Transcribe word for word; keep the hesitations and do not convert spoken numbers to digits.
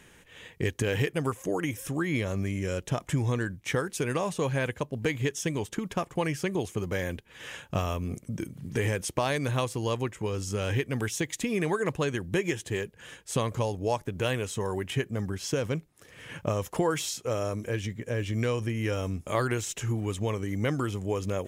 It uh, hit number forty-three on the uh, top two hundred charts, and it also had a couple big hit singles, two top twenty singles for the band. Um, th- they had Spy in the House of Love, which was uh, hit number sixteen, and we're going to play their biggest hit, a song called Walk the Dinosaur, which hit number seven. Uh, of course, um, as you as you know, the um, artist who was one of the members of Was Not